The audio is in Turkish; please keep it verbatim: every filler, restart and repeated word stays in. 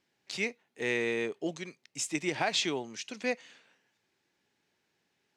ki e, o gün istediği her şey olmuştur ve